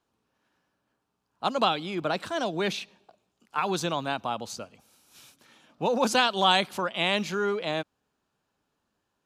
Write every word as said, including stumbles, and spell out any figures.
I don't know about you, but I kind of wish I was in on that Bible study. What was that like for Andrew and